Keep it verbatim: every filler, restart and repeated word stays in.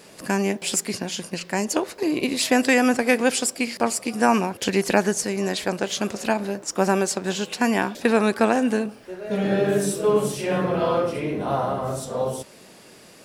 Spotkanie wszystkich naszych mieszkańców i świętujemy tak jak we wszystkich polskich domach, czyli tradycyjne, świąteczne potrawy. Składamy sobie życzenia, śpiewamy kolędy. Chrystus się rodzi nas.